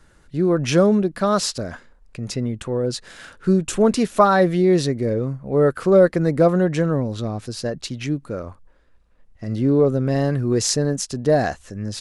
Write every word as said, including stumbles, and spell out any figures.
"You are Joam Dacosta," continued Torres, "who twenty-five years ago were a clerk in the Governor-General's office at Tijuco. And you are the man who was sentenced to death in this